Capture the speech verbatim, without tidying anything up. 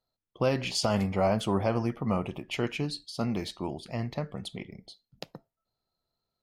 Pledge signing drives were heavily promoted at churches, Sunday schools, and temperance meetings.